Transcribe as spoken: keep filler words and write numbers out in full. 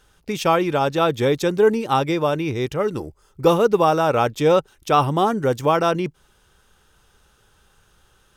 શક્તિશાળી રાજા જયચંદ્રની આગેવાની હેઠળનું ગહદવાલા રાજ્ય ચાહમાન રજવાડાની